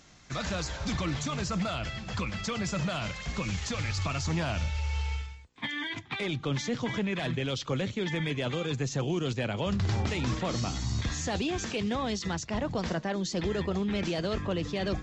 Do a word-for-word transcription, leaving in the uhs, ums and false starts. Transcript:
Bajas de Colchones Aznar. Colchones Aznar. Colchones para soñar. El Consejo General de los Colegios de Mediadores de Seguros de Aragón te informa. ¿Sabías que no es más caro contratar un seguro con un mediador colegiado